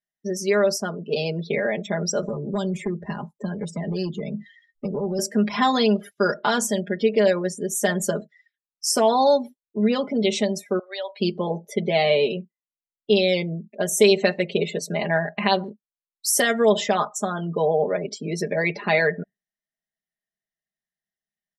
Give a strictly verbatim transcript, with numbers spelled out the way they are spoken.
a zero-sum game here in terms of a one true path to understand aging. I think what was compelling for us in particular was the sense of solve real conditions for real people today in a safe, efficacious manner, have several shots on goal, right, to use a very tired